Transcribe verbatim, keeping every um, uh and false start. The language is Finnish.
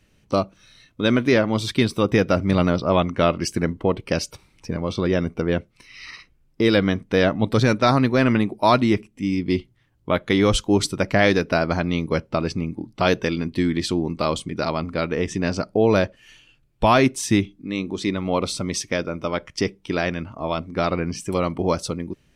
Mutta en mä tiedä, minusta olisi kiinnostavaa tietää, että millainen olisi avantgardistinen podcast. Siinä voisi olla jännittäviä elementtejä, mutta tosiaan tämä on niinku enemmän niinku adjektiivi, vaikka joskus tätä käytetään vähän niin kuin, että olisi niinku taiteellinen tyylisuuntaus, mitä avantgarde ei sinänsä ole, paitsi niinku siinä muodossa, missä käytetään vaikka tsekkiläinen avantgarde, niin sitten voidaan puhua, että se on niinku